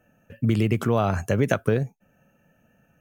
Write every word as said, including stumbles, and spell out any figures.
bila dia keluar. Tapi tak apa.